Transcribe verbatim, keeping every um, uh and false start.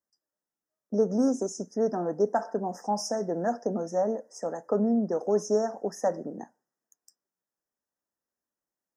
L'église est située dans le département français de Meurthe-et-Moselle, sur la commune de Rosières-aux-Salines.